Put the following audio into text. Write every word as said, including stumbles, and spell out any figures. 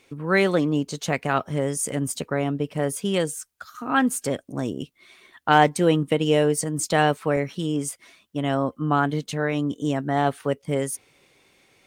Really need to check out his Instagram because he is constantly uh, doing videos and stuff where he's, you know, monitoring E M F with his